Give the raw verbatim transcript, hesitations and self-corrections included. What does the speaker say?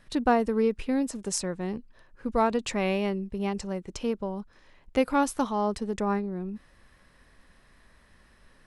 By the reappearance of the servant, who brought a tray and began to lay the table, they crossed the hall to the drawing-room.